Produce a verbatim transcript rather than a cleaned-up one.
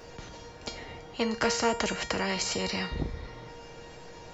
инкассаторы вторая серия